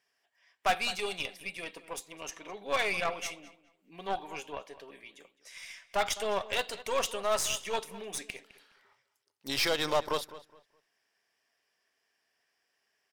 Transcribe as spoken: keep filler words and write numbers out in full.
По видео нет. Видео это просто немножко другое. Я очень многого жду от этого видео. Так что это то, что нас ждет в музыке. Еще один вопрос.